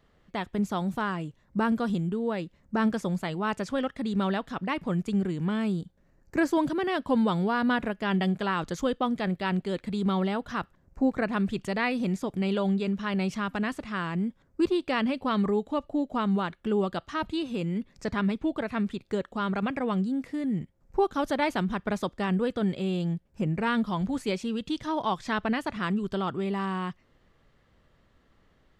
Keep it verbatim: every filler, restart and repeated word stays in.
แตกเป็นสองฝ่ายบางก็เห็นด้วยบางก็สงสัยว่าจะช่วยลดคดีเมาแล้วขับได้ผลจริงหรือไม่กระทรวงคมนาคมหวังว่ามาตรการดังกล่าวจะช่วยป้องกันการเกิดคดีเมาแล้วขับผู้กระทำผิดจะได้เห็นศพในโรงเย็นภายในฌาปนสถานวิธีการให้ความรู้ควบคู่ความหวาดกลัวกับภาพที่เห็นจะทำให้ผู้กระทำผิดเกิดความระมัดระวังยิ่งขึ้นพวกเขาจะได้สัมผัสประสบการณ์ด้วยตนเองเห็นร่างของผู้เสียชีวิตที่เข้าออกฌาปนสถานอยู่ตลอดเวลา